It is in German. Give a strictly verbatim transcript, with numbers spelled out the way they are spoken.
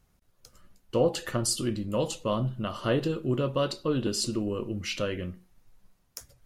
Dort kannst du in die Nordbahn nach Heide oder Bad Oldesloe umsteigen.